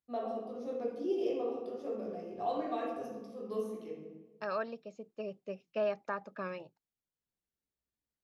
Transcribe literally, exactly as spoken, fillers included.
ما بحط له شوربه كتير يا اما بحط له شوربه قليل، عمري ما عرفت اظبطه في النص كده. اقول لك يا ست التكايه بتاعته كمان.